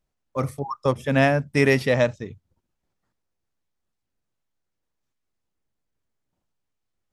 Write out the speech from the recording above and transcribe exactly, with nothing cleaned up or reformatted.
और fourth option है तेरे शहर से।